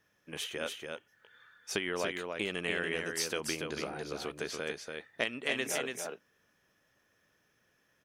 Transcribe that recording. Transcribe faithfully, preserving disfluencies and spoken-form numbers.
finished yet. yet. So you're so like you're like in an area, in an area that's still that's being still designed, designed. That's what they say. What they say. And and, and it's and it's.